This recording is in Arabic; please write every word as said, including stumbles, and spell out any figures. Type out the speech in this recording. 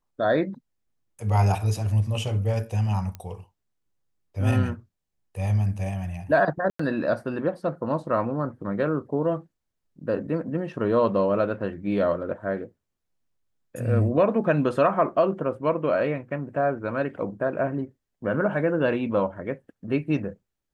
سعيد. بعد أحداث ألفين واتناشر بعد تماما عن الكورة. تماما. امم تماما تماما يعني. لا فعلا، ال- اصل اللي بيحصل في مصر عموما في مجال الكوره ده، دي, دي مش رياضه ولا ده تشجيع ولا ده حاجه. أه، امم وبرضه كان بصراحه الالتراس برضه ايا كان بتاع الزمالك او بتاع الاهلي بيعملوا حاجات غريبه وحاجات ليه كده.